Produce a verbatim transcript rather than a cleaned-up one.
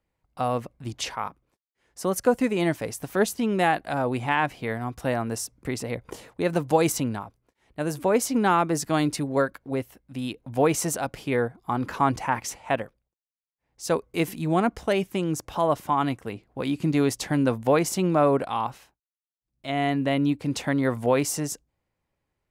of the chop. So let's go through the interface. The first thing that uh, we have here, and I'll play on this preset here, we have the voicing knob. Now this voicing knob is going to work with the voices up here on Kontakt's header. So if you want to play things polyphonically, what you can do is turn the voicing mode off, and then you can turn your voices